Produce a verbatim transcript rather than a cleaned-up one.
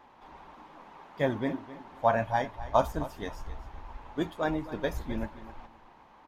Kelvin, Fahrenheit or Celsius? Which one is the best unit?